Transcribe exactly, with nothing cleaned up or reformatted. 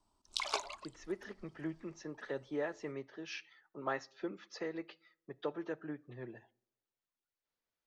Die zwittrigen Blüten sind radiärsymmetrisch und meist fünfzählig mit doppelter Blütenhülle.